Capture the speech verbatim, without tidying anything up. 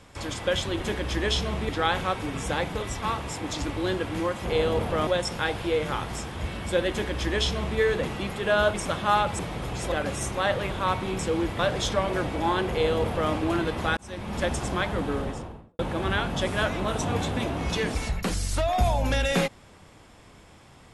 Especially took a traditional beer, dry hopped with Zyklus hops, which is a blend of North Ale from West I P A hops. So they took a traditional beer, they beefed it up, used the hops, got it slightly hoppy, so we've slightly stronger blonde ale from one of the classic Texas microbreweries. So come on out, check it out, and let us know what you think. Cheers. So many.